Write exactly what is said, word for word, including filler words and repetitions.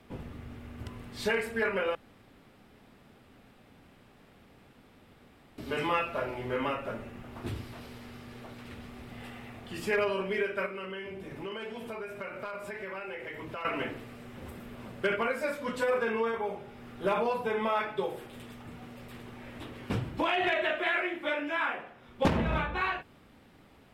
Shakespeare me la... Me matan y me matan. Quisiera dormir eternamente. No me gusta despertar, sé que van a ejecutarme. Me parece escuchar de nuevo la voz de Macduff. ¡Vuélvete, perro infernal! ¡Voy a matar!